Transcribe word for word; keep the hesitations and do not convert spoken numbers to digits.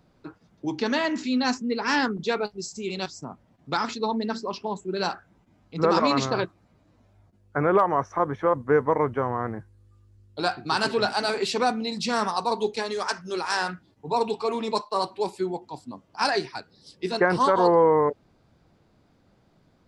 وكمان في ناس من العام جابت السيره نفسها، بعرفش اذا هم من نفس الاشخاص ولا لا. انت لا مع مين اشتغل؟ انا لا مع اصحابي شباب برا الجامعه. انا لا معناته لا، انا الشباب من الجامعه برضه كانوا يعدنوا العام وبرضه قالوا لي بطلت توفي ووقفنا. على اي حال اذا كان صاروا